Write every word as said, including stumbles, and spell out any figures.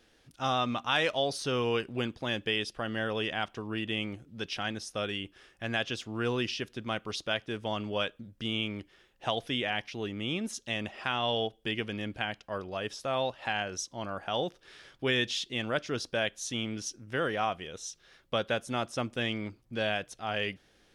Um, I also went plant-based primarily after reading the China study, and that just really shifted my perspective on what being healthy actually means and how big of an impact our lifestyle has on our health, which in retrospect seems very obvious, but that's not something that I